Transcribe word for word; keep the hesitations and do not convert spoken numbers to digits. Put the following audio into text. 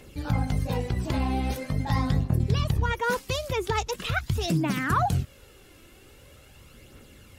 on September. Let's wag our fingers like the captain now.